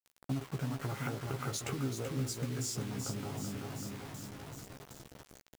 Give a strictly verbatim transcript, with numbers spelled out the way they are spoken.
Wanafuta makala haya kutoka studio za S B S Makambani.